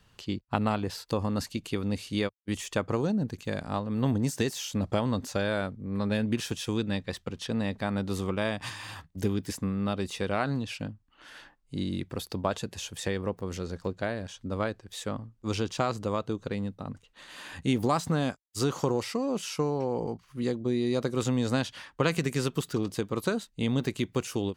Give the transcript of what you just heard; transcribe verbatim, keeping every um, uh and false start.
такий аналіз того, наскільки в них є відчуття провини таке, але ну, мені здається, що, напевно, це найбільш очевидна якась причина, яка не дозволяє дивитись на речі реальніше і просто бачити, що вся Європа вже закликає, що давайте, все, вже час давати Україні танки. І, власне, з хорошого, що, якби, я так розумію, знаєш, поляки таки запустили цей процес, і ми таки почули.